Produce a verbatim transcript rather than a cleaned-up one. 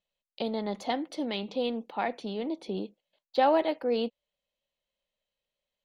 In an attempt to maintain party unity, Jowett agreed